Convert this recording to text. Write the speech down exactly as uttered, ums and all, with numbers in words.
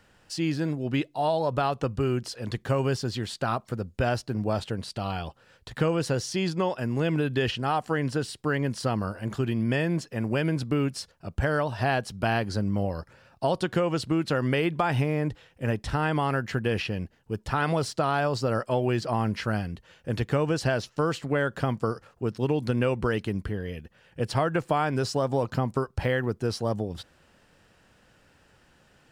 season will be all about the boots, and Tecovas is your stop for the best in Western style. Tecovas has seasonal and limited edition offerings this spring and summer, including men's and women's boots, apparel, hats, bags, and more. All Tecovas boots are made by hand in a time-honored tradition with timeless styles that are always on trend. And Tecovas has first wear comfort with little to no break-in period. It's hard to find this level of comfort paired with this level of